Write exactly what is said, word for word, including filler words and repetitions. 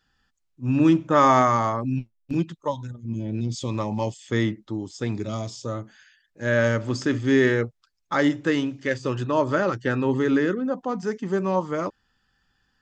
muita, muito programa nacional mal feito, sem graça. É, você vê. Aí tem questão de novela, que é noveleiro, ainda pode dizer que vê novela